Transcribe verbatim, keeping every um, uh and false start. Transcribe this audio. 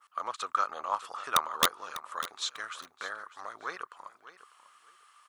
I must have gotten an awful hit on my right leg, for I can scarcely bear it for my weight upon.